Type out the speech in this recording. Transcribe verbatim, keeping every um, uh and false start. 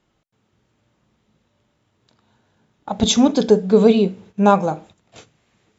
а почему ты так говори нагло